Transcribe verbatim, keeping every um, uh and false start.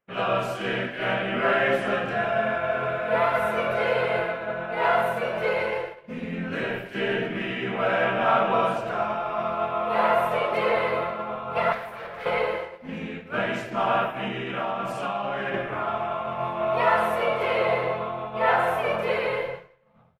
The sick and he raised the dead. Yes, he did. Yes, he did. He lifted me when I was down. Yes, he did. Yes, he did. He placed my feet on solid ground. Yes, he did. Yes, he did.